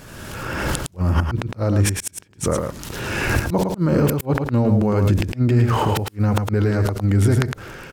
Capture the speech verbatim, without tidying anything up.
Za makomeo watu na ubwaji tenge hofu inapoendelea kuongezeka